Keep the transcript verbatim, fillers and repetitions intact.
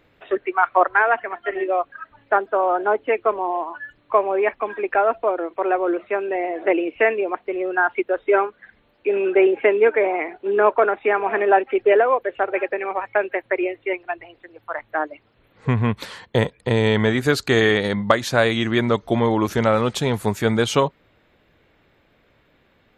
Las últimas jornadas hemos tenido tanto noche como, como días complicados por, por la evolución de, del incendio. Hemos tenido una situación de incendio que no conocíamos en el archipiélago, a pesar de que tenemos bastante experiencia en grandes incendios forestales. Uh-huh. eh, eh, me dices que vais a ir viendo cómo evoluciona la noche y en función de eso